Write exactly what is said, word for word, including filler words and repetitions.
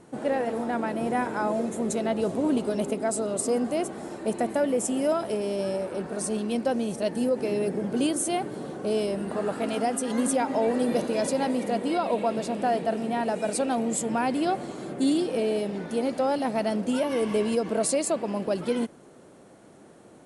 De alguna manera a un funcionario público, en este caso docentes, está establecido eh, el procedimiento administrativo que debe cumplirse. Eh, por lo general se inicia o una investigación administrativa o cuando ya está determinada la persona, un sumario y eh, tiene todas las garantías del debido proceso como en cualquier